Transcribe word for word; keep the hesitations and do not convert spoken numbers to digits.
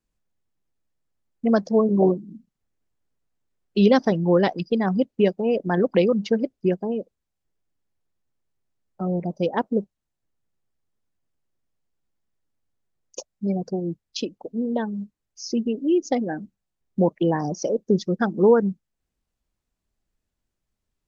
Nhưng mà thôi ngồi, ý là phải ngồi lại đến khi nào hết việc ấy, mà lúc đấy còn chưa hết việc ấy. Ờ là thấy áp lực, nên là thôi chị cũng đang suy nghĩ xem là một là sẽ từ chối thẳng luôn.